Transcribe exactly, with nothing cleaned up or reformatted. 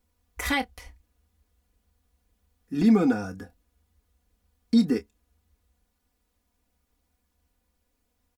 Crêpes. Limonade. Idée.